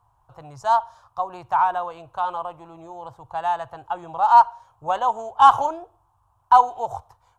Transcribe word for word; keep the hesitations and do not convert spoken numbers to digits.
النساء قوله تعالى وإن كان رجل يورث كلالة أو امرأة وله أخ أو أخت.